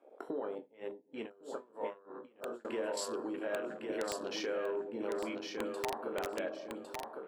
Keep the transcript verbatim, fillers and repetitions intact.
point, and you know, some of our you know guests that we've had here on the show, you know, we, we talk about that. We talk about